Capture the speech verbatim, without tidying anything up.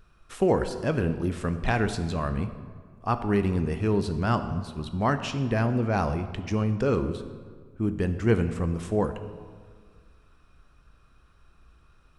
Force, evidently from Patterson's army, operating in the hills and mountains, was marching down the valley to join those who had been driven from the fort.